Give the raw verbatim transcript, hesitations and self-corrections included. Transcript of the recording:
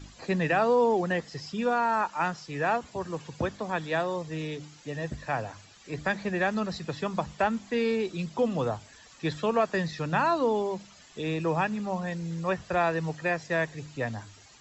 generado una excesiva ansiedad por los supuestos aliados de Janet Jara. Están generando una situación bastante incómoda, que solo ha tensionado eh, los ánimos en nuestra democracia cristiana.